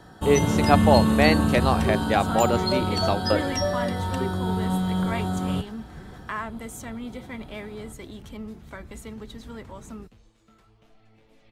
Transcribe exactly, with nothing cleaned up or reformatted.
In Singapore, men cannot have their modesty insulted. It's really fun, it's really cool, there's a great team. Um, there's so many different areas that you can focus in, which is really awesome.